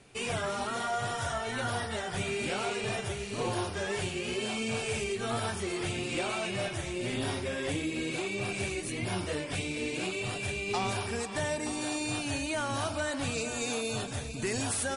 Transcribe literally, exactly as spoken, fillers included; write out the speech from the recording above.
आँख दरिया बनी दिल